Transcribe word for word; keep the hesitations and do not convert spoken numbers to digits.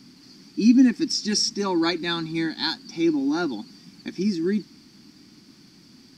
even if it's just still right down here at table level, if he's re